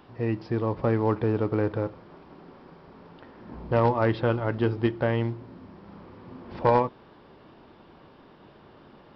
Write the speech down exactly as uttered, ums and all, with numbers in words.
eight oh five voltage regulator. Now I shall adjust the time for